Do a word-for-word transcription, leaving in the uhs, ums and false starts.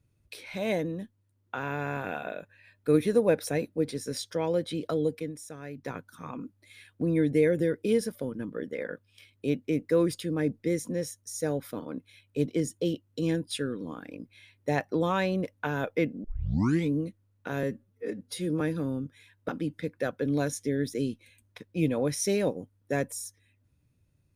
can uh, go to the website, which is astrology a look inside dot com. When you're there, there is a phone number there. It, it goes to my business cell phone. It is a answer line. That line, uh, it ring uh, to my home, not be picked up unless there's a, you know, a sale that's